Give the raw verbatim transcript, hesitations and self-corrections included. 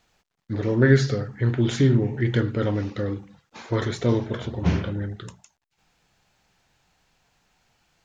Bromista, impulsivo y temperamental, fue arrestado por su comportamiento.